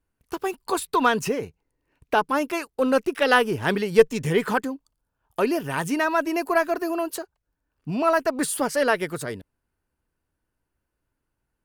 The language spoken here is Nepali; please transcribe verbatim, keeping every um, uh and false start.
तपाईँ कस्तो मान्छे? तपाईँकै उन्नतिका लागि हामीले यति धेरै खट्यौँ, अहिले राजिनामा दिने कुरा गर्दै हुनुहुन्छ? मलाई त विश्वासै लागेको छैन।